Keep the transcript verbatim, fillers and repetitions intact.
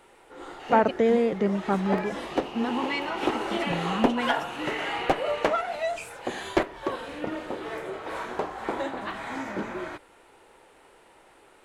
Porque parte de, de mi familia. más o menos, escúchame, más o menos,